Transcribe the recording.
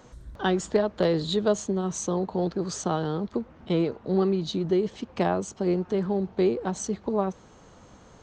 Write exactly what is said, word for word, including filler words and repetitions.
A estratégia de vacinação contra o sarampo é uma medida eficaz para interromper a circulação